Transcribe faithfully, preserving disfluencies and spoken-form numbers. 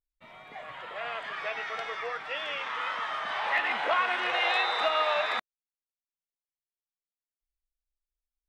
The pass intended for number fourteen. And he got it in the end zone.